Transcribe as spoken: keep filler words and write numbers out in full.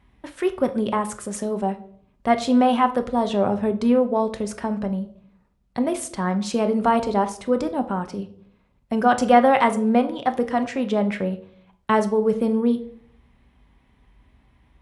frequently asks us over, that she may have the pleasure of her dear Walter's company, and this time she had invited us to a dinner party, and got together as many of the country gentry as were within reach.